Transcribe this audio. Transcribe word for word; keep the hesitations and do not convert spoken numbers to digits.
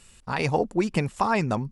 I hope we can find them.